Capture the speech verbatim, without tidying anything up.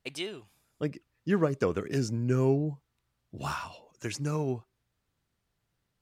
I do. Like, you're right, though. There is no, wow, there's no